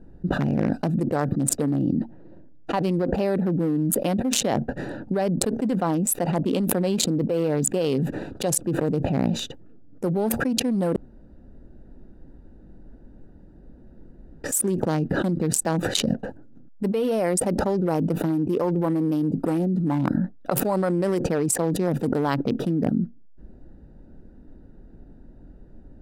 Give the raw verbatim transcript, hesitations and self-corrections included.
Empire of the Darkness Domain. Having repaired her wounds and her ship, Red took the device that had the information the Bayers gave just before they perished. The wolf creature noted sleek-like hunter stealth ship. The Bayers had told Red to find the old woman named Grand Mar, a former military soldier of the Galactic Kingdom.